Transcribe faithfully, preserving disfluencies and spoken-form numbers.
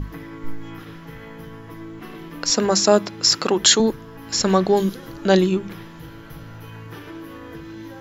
Самосад скручу, самогон налью.